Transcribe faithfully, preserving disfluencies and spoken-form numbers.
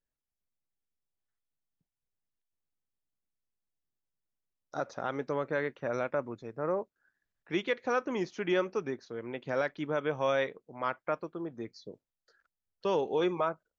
আচ্ছা, আমি তোমাকে আগে খেলাটা বুঝাই। ধরো, ক্রিকেট খেলা তুমি স্টেডিয়াম তো দেখছো, এমনি খেলা কিভাবে হয় মাঠটা তো তুমি দেখছো। তো ওই মাঠ